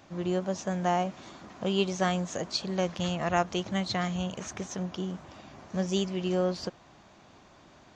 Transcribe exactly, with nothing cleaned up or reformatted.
video पसंद आए और ये डिज़ाइंस अच्छे लगें और आप देखना चाहें इस किस्म की मज़ीद वीडियोस